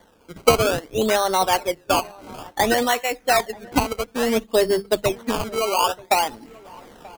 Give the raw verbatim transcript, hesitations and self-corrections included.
photo and email and all that good stuff. And then, like I said, this is kind of a thing with quizzes, but they can be a lot of fun.